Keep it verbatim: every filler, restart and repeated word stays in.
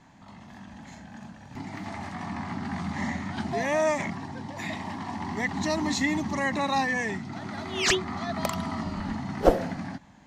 ये mixture machine operator आए।